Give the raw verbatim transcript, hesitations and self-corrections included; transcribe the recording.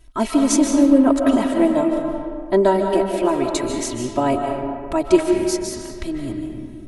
I feel as if I were not clever enough, and I get flurried too easily by, by differences of opinion.